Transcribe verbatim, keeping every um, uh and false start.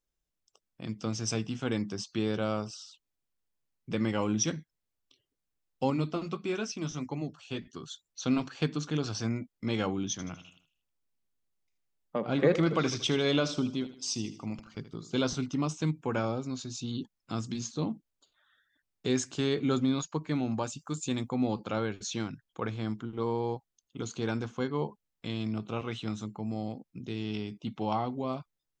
Entonces hay diferentes piedras de mega evolución. O no tanto piedras, sino son como objetos. Son objetos que los hacen mega evolucionar. Algo que me parece Objetos. chévere de las últimas, sí, como objetos, de las últimas temporadas, no sé si has visto, es que los mismos Pokémon básicos tienen como otra versión. Por ejemplo, los que eran de fuego en otra región son como de tipo agua,